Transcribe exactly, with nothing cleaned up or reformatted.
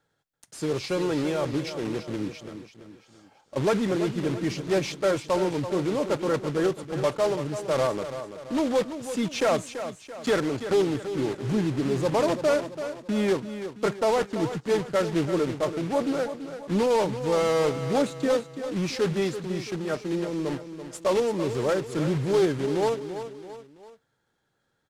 совершенно необычное, непривычное. Владимир Никитин пишет: я считаю столовым то вино, которое продается по бокалам в ресторанах. Ну вот сейчас термин полностью выведен из оборота, и трактовать его теперь каждый волен как угодно, но в ГОСТе, еще действующем неотмененном, столовым называется любое вино,